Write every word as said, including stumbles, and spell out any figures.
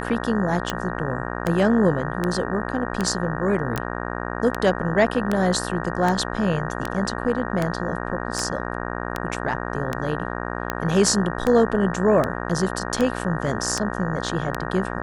creaking latch of the door. A young woman who was at work on a piece of embroidery looked up and recognized through the glass panes the antiquated mantle of purple silk which wrapped the old lady, and hastened to pull open a drawer as if to take from thence something that she had to give her.